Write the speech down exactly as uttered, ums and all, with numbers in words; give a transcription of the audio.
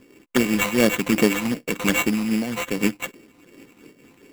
Érigé à cette occasion est classé monument historique.